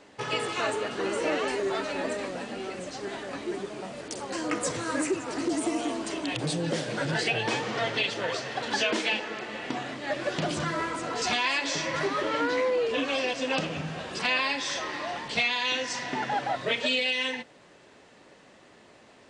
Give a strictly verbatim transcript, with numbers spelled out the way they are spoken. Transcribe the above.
We're going to do birthdays first. So we got Tash. No, no, that's another one. Tash, Kaz, Ricky Ann.